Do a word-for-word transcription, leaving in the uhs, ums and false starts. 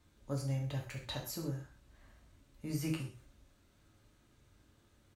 was named after Tetsuo Uesugi.